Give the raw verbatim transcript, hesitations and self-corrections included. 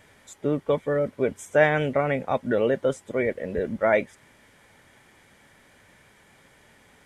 Stood covered with sand running up the little street in the breaks.